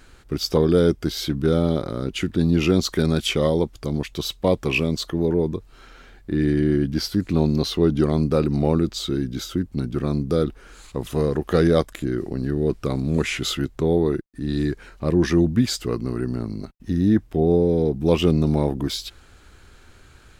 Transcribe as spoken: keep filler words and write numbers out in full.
представляет из себя чуть ли не женское начало, потому что спата женского рода. И действительно он на свой дюрандаль молится, и действительно дюрандаль в рукоятке, у него там мощи святого и оружие убийства одновременно. И по блаженному Августину.